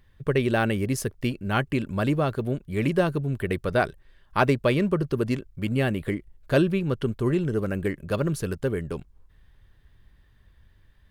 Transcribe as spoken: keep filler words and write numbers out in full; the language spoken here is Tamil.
அடிப்படையிலான எரிசக்தி நாட்டில் மலிவாகவும், எளிதாகவும் கிடைப்பதால், அதை பயன்படுத்துவதில் விஞ்ஞானிகள், கல்வி மற்றும் தொழில் நிறுவனங்கள் கவனம் செலுத்த வேண்டும்.